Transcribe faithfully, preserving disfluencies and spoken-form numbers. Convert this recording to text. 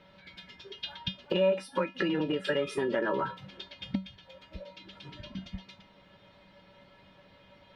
I-export ko yung difference ng dalawa.